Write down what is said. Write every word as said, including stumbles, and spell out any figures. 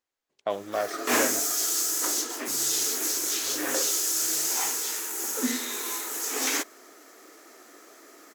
aún más tirana.